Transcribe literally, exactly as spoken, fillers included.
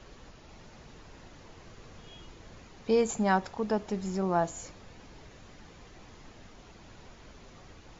песня откуда ты взялась